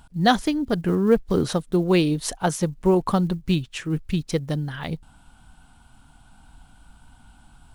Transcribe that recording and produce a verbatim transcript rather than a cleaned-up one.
Nothing but the ripples of the waves as they broke on the beach repeated the night.